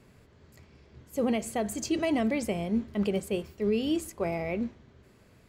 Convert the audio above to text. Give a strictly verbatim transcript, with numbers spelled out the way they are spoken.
So when I substitute my numbers in, I'm going to say three squared